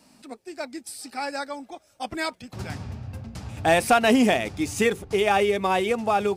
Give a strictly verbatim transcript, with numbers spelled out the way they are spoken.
भक्ति का गीत सिखाया जाएगा उनको, अपने आप ठीक हो जाएंगे। ऐसा नहीं है कि सिर्फ ए आई एम आई एम वालों